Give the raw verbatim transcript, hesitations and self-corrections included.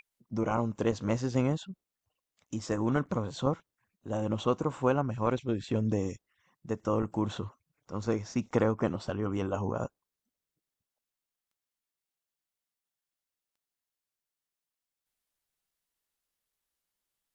Duraron tres meses en eso y según el profesor, la de nosotros fue la mejor exposición de, de todo el curso. Entonces sí creo que nos salió bien la jugada.